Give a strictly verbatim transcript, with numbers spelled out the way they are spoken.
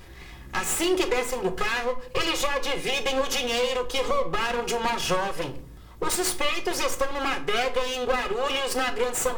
Assim que descem do carro, eles já dividem o dinheiro que roubaram de uma jovem. Os suspeitos estão numa adega em Guarulhos, na Grande São